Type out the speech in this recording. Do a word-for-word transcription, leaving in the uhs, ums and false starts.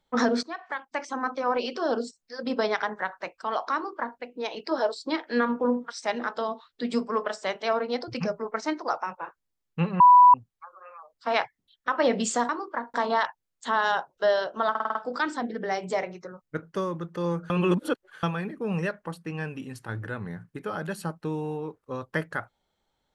Harusnya praktek sama teori itu harus lebih banyakkan praktek. Kalau kamu prakteknya itu harusnya enam puluh persen atau tujuh puluh persen, teorinya itu tiga puluh persen tuh nggak apa-apa. Mm-mm. Kayak apa ya, bisa kamu pra- kayak sa- be- melakukan sambil belajar gitu loh. Betul, betul. Yang belum selama ini aku ngeliat postingan di Instagram ya, itu ada satu eh, T K